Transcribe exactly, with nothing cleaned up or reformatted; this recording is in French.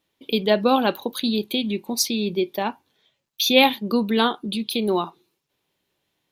est d'abord la propriété du conseiller d'État Pierre Gobelin-Duquesnoy.